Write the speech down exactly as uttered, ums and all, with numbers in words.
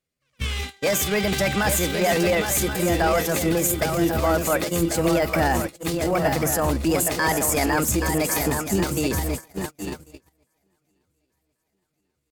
Yes, Rhythm Check Massive, we are here sitting in the house of Mister Heat Ball for in Jamaica. One of the song B S Odyssey, and I'm sitting next to Heat.